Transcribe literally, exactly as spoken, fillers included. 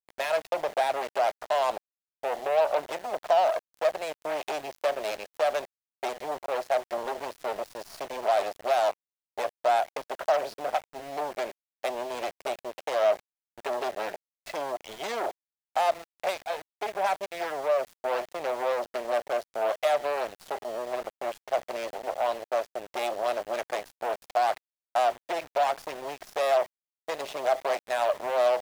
Manitoba Battery dot com for more, or give them a call at seven eight three, eight seven eight seven. They do, of course, have delivery services citywide as well. If, uh, if the car is not moving and you need it taken care of, delivered to you. Um, hey, uh, big happy new year to Royal Sports. You know, Royal's been with us forever, and certainly one of the first companies on with us from day one of Winnipeg Sports Talk. Uh, big Boxing Week sale finishing up right now at Royal.